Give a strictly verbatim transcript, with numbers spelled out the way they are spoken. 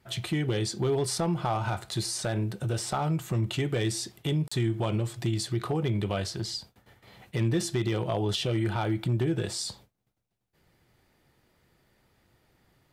to Cubase, we will somehow have to send the sound from Cubase into one of these recording devices. In this video, I will show you how you can do this.